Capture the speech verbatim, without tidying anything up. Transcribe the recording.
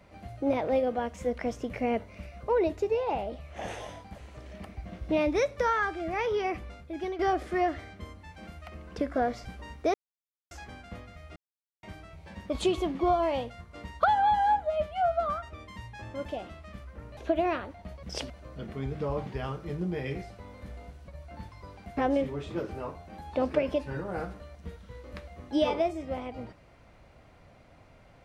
And that Lego box of the Krusty Krab. Own it today. And this dog right here is gonna go through. Too close. This the Trees of Glory. Okay, put her on. I'm putting the dog down in the maze. See what she does. No. Don't break it. Turn around. Yeah, oh. This is what happened.